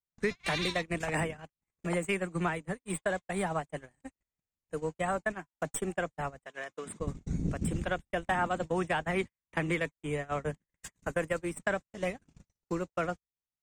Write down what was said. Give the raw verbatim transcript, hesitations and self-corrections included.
फिर ठंडी लगने लगा है यार। मैं जैसे इधर घुमा, इधर इस तरफ का ही हवा चल रहा है, तो वो क्या होता है ना, पश्चिम तरफ का हवा चल रहा है, तो उसको पश्चिम तरफ चलता है हवा तो बहुत ज़्यादा ही ठंडी लगती है। और अगर जब इस तरफ चलेगा पूरा तरफ